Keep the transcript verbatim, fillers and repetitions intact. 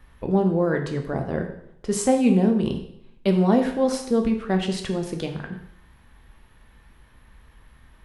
But one word, dear brother, to say you know me, and life will still be precious to us again.